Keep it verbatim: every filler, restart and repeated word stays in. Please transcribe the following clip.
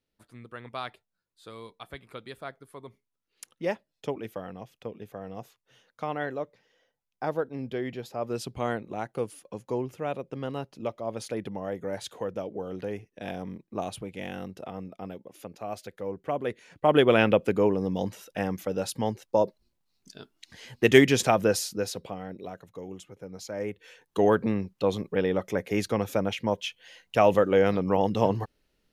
to bring him back. So I think it could be effective for them. Yeah, totally fair enough. Totally fair enough. Connor, look, Everton do just have this apparent lack of, of goal threat at the minute. Look, obviously, Demarai Gray scored that worldie um, last weekend, and, and a fantastic goal. Probably probably will end up the goal in the month um, for this month, but yeah. They do just have this this apparent lack of goals within the side. Gordon doesn't really look like he's going to finish much. Calvert-Lewin and Rondon were